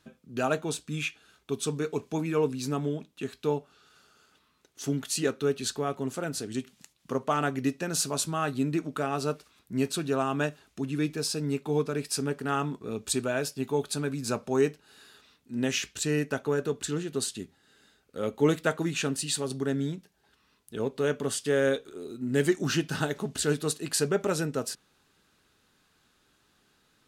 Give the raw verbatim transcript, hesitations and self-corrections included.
daleko spíš to, co by odpovídalo významu těchto funkcí, a to je tisková konference. Vždyť pro pána, kdy ten svaz má jindy ukázat, něco děláme, podívejte se, někoho tady chceme k nám přivést, někoho chceme víc zapojit, než při takovéto příležitosti. Kolik takových šancí svaz bude mít? Jo, to je prostě nevyužitá jako příležitost i k sebeprezentaci.